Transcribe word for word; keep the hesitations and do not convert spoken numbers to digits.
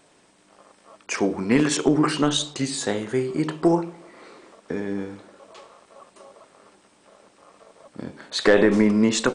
To Niels Olseners, de sad ved et bord. Øh, skatteminister